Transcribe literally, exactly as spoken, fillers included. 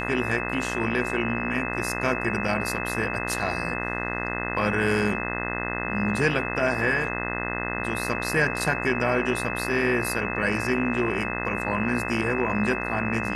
मुश्किल है कि शोले फिल्म में किसका किरदार सबसे अच्छा है, पर मुझे लगता है जो सबसे अच्छा किरदार, जो सबसे सरप्राइजिंग जो एक परफॉर्मेंस दी है, वो अमजद खान ने